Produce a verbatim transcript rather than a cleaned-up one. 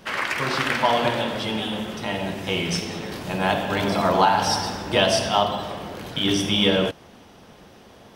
Of course, you can follow him at Jimmy ten Hayes. And that brings our last guest up. He is the uh,